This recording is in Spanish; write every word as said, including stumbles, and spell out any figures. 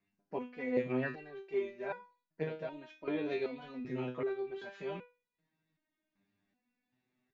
porque me voy a tener que ir ya, pero te hago un spoiler de que vamos a continuar con la conversación.